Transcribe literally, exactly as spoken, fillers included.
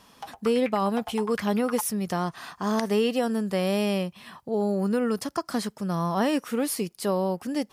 내일 마음을 비우고 다녀오겠습니다. 아, 내일이었는데 어, 오늘로 착각하셨구나. 아이, 그럴 수 있죠. 근데